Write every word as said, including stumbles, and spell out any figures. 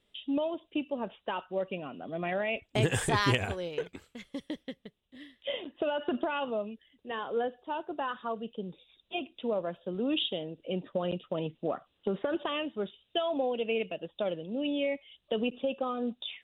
most people have stopped working on them. Am I right? Exactly. So that's the problem. Now, let's talk about how we can stick to our resolutions in twenty twenty-four. So sometimes we're so motivated by the start of the new year that we take on